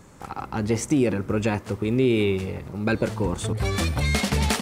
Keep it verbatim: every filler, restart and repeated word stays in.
a, a gestire il progetto, quindi un bel percorso.